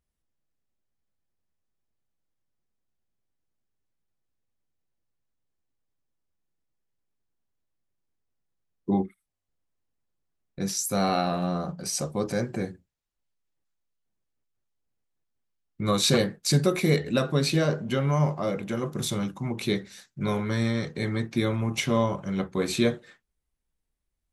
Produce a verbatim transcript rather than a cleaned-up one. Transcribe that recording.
Uf, está, está potente. No sé, siento que la poesía, yo no, a ver, yo en lo personal como que no me he metido mucho en la poesía,